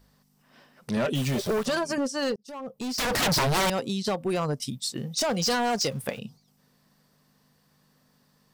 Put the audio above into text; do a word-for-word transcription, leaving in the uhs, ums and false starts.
你要依据什么？我觉得这个是就像医生看诊一样，要依照不一样的体质。像你现在要减肥，